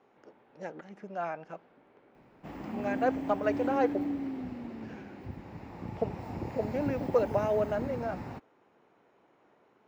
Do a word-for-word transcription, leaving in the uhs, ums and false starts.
อยากได้คืองานครับทำงานได้ผมทำอะไรก็ได้ผมผมผมแค่ลืมเปิดวาล์ววันนั้นเองอะ